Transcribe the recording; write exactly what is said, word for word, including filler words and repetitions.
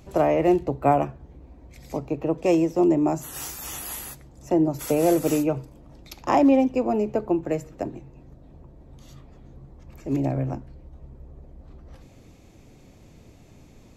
traer en tu cara, porque creo que ahí es donde más se nos pega el brillo. Ay, miren qué bonito compré este también. Se mira, ¿verdad?